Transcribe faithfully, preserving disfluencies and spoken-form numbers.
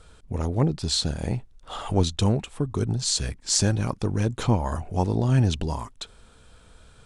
What I wanted to say was, don't, for goodness sake, send out the red car while the line is blocked.